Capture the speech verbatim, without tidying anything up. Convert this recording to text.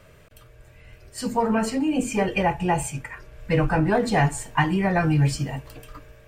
Su formación inicial era clásica, pero cambió al jazz al ir a la universidad.